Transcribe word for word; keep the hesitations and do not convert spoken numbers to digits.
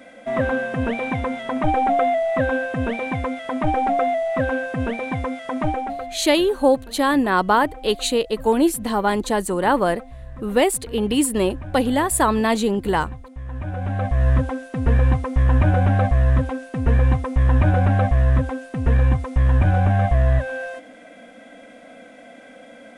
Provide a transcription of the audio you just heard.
शई होपच्या नाबाद एकशे एकोणीस धावांच्या जोरावर वेस्ट इंडीजने पहिला सामना जिंकला.